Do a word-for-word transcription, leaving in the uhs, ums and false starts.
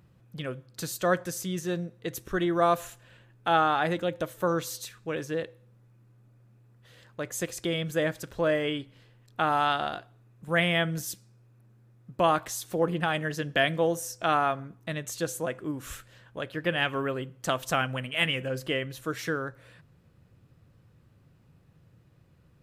you know, to start the season, it's pretty rough. Uh, I think like the first, what is it? Like six games they have to play uh, Rams, Bucks, forty-niners, and Bengals. Um, and it's just like, oof, like you're going to have a really tough time winning any of those games for sure.